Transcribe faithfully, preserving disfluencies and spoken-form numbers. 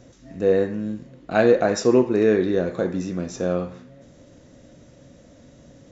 then I I solo player already I quite busy myself